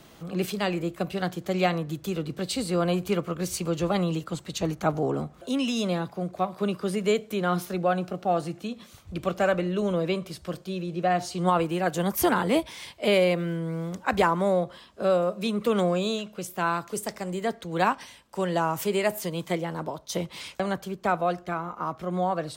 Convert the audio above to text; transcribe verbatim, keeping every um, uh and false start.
le finali dei campionati italiani di tiro di precisione e di tiro progressivo giovanili con specialità volo. In linea con, con i cosiddetti nostri buoni propositi di portare a Belluno eventi sportivi diversi, nuovi di raggio nazionale, ehm, abbiamo eh, vinto noi questa, questa candidatura con la Federazione Italiana Bocce. È un'attività volta a promuovere